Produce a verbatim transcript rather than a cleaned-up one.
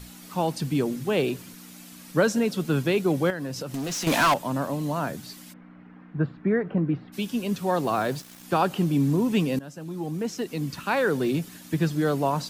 call to be awake resonates with the vague awareness of missing out on our own lives. The Spirit can be speaking into our lives, God can be moving in us, and we will miss it entirely because we are lost